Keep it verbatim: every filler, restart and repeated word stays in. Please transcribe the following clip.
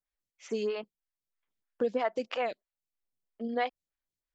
Sí, pero fíjate que no es